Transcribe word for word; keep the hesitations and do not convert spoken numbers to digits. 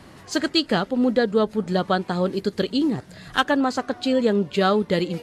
Seketika pemuda dua puluh delapan tahun itu teringat akan masa kecil yang jauh dari